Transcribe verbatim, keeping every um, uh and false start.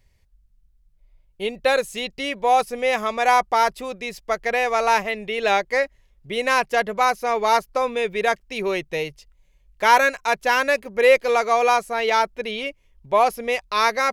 intercity बसमे हमरा पाछू दिस पकड़यवला हैंडिलक बिना चढ़बासँ वास्तवमे विरक्ति होइत अछि, कारण अचानक ब्रेक लगौलासँ यात्री बसमे आगाँ